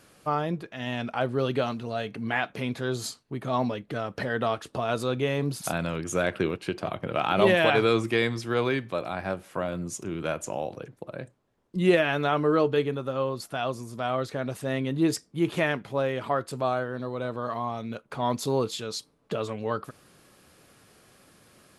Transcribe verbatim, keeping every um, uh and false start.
mind, and I've really gone to like map painters, we call them, like uh, Paradox Plaza games. I know exactly what you're talking about. I don't yeah. play those games really, but I have friends who that's all they play. Yeah, and I'm a real big into those thousands of hours kind of thing. And you just you can't play Hearts of Iron or whatever on console. It just doesn't work.